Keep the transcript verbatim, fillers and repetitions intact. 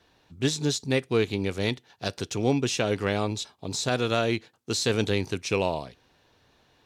business networking event at the Toowoomba Showgrounds on Saturday, the seventeenth of July.